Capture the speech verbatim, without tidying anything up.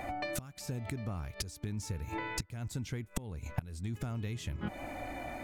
Fox said goodbye to Spin City to concentrate fully on his new foundation,